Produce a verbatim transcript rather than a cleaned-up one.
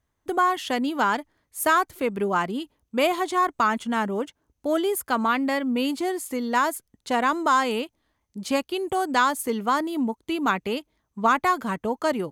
બાદમાં શનિવાર, સાત ફેબ્રુઆરી, બે હજાર પાંચના રોજ police commander major Silas ચરામ્બાએ Jacinto દા સિલ્વાની મુક્તિ માટે વાટાઘાટો કર્યો.